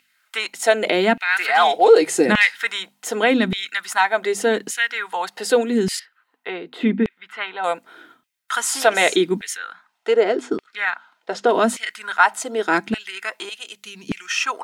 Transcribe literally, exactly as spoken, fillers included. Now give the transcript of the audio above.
det, sådan er jeg bare. Det er fordi, overhovedet ikke sandt. Nej, fordi som regel, når vi, når vi snakker om det, så, så er det jo vores personlighedstype, øh, vi taler om, præcis, som er egobaseret. Det er det altid. Ja. Der står også her, din ret til mirakler ligger ikke i dine illusioner,